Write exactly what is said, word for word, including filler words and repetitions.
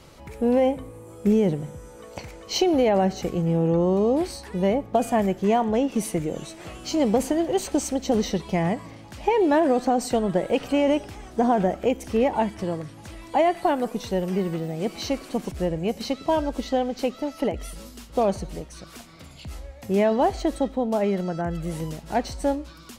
ve yirmi. Şimdi yavaşça iniyoruz ve basendeki yanmayı hissediyoruz. Şimdi basenin üst kısmı çalışırken hemen rotasyonu da ekleyerek daha da etkiyi arttıralım. Ayak parmak uçlarım birbirine yapışık, topuklarım yapışık, parmak uçlarımı çektim, flex, dorsiflexion. Yavaşça topuğumu ayırmadan dizimi açtım